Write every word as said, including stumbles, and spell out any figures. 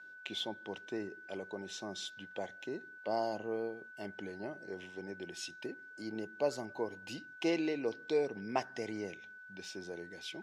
qui sont portés à la connaissance du parquet par un plaignant, et vous venez de le citer. Il n'est pas encore dit quel est l'auteur matériel de ces allégations.